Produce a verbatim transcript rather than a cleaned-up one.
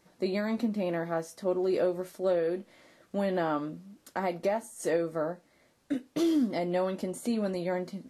the urine container has totally overflowed when um, I had guests over, and no one can see when the urine